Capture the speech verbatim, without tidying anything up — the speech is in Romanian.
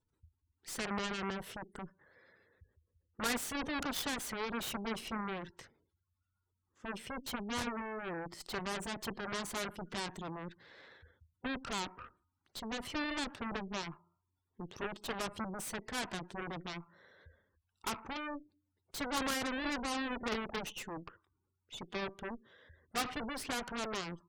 Sărmana mea fică, mai sunt încă șase ore și voi fi mort. Voi fi ceva imund, ceva zace pe masa amfiteatrelor, un cap, ce va fi urat undeva, un trunchi ce va fi disecat altundeva, apoi ce va mai rămâne va umple un coșciug și totul va fi dus la clănar,